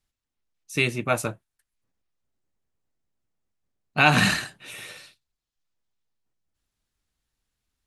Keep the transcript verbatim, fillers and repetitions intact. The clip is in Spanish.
Sí, sí pasa. Ah,